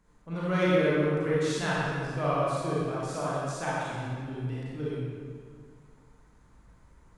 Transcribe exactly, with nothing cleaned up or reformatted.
On the radio, the bridge snapped and his guard stood like silent statues in the moonlit gloom.